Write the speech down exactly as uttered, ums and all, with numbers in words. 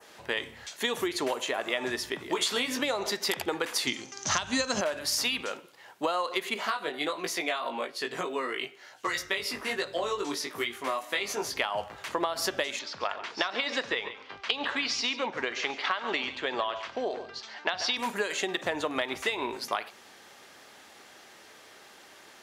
feel free to watch it at the end of this video. Which leads me on to tip number two. Have you ever heard of sebum? Well, if you haven't, you're not missing out on much, so don't worry. But it's basically the oil that we secrete from our face and scalp from our sebaceous glands. Now here's the thing, increased sebum production can lead to enlarged pores. Now sebum production depends on many things, like